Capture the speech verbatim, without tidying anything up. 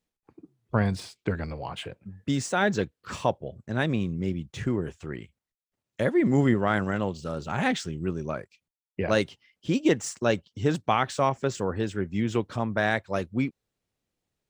brands, they're going to watch it. Besides a couple, and I mean maybe two or three, every movie Ryan Reynolds does, I actually really like. Yeah. Like he gets like his box office or his reviews will come back. Like we,